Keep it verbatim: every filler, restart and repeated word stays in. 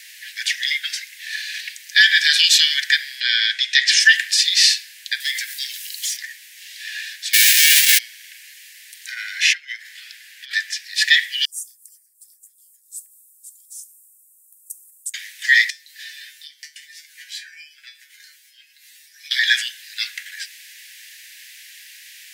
That's really nothing. And it has also, it can uh, detect frequencies and make them audible for you. So I'm going to uh, show you what it is capable of. Create output with zero, an output with one, or a high level, an output with